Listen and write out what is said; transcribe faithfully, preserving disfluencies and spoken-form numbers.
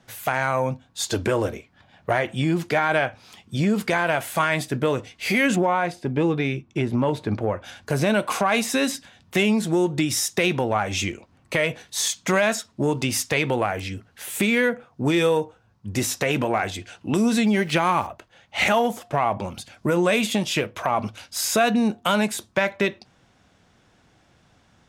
found stability, right? You've got to you've got to find stability. Here's why stability is most important. Because in a crisis, things will destabilize you, okay? Stress will destabilize you. Fear will destabilize you. Losing your job, health problems, relationship problems, sudden, unexpected